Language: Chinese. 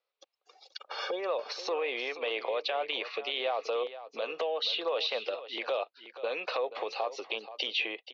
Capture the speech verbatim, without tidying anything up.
菲洛是位于美国加利福尼亚州门多西诺县的一个人口普查指定地区。